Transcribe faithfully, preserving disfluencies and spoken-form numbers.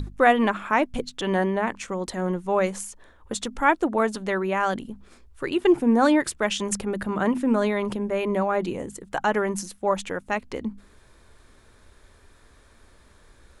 read in a high-pitched and unnatural tone of voice, which deprived the words of their reality, for even familiar expressions can become unfamiliar and convey no ideas if the utterance is forced or affected.